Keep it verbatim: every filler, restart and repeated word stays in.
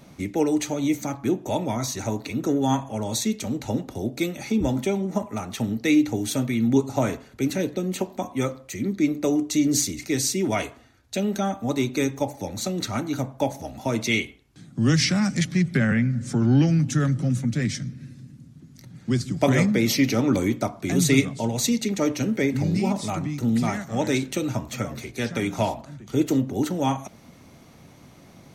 而布魯塞爾發表講話嘅時候警告話，俄羅斯總統普京希望將烏克蘭從地圖上邊抹去，並且係敦促北約轉變到戰時嘅思維，增加我哋嘅國防生產以及國防開支。Russia is preparing for long-term confrontation. 北約秘書長呂特表示，俄羅斯正在準備同烏克蘭同埋我哋進行長期嘅對抗。佢仲補充話，